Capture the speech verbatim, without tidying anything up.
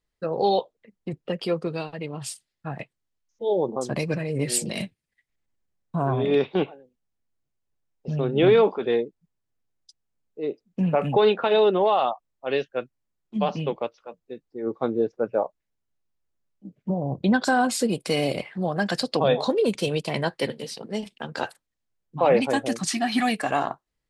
を言った記憶があります。はい。そうなんですか。それぐらいですえね。はい。えええそのニューうんうん。ヨークで、え、学うんうん。校に通うのは、あれですか、バスとうんうん。か使ってっていう感じですか、じゃあ。もう田舎すぎて、もうなんかちょっとはい。もうコミュニティみたいになってるんですよね。なんか、まあアはい、はい、メリカってはい。土地が広いから、